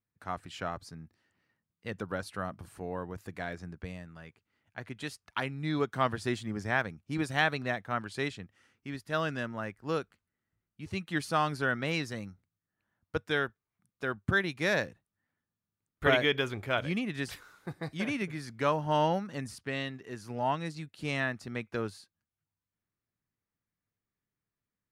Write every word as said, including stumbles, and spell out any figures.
coffee shops and at the restaurant before with the guys in the band. Like, I could just, I knew what conversation he was having. He was having that conversation. He was telling them, like, look, you think your songs are amazing, but they're they're pretty good. Pretty but good doesn't cut it. You need to just you need to just go home and spend as long as you can to make those